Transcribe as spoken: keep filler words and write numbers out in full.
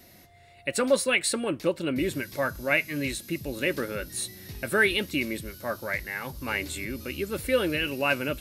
It's almost like someone built an amusement park right in these people's neighborhoods. A very empty amusement park right now, mind you, but you have a feeling that it'll liven up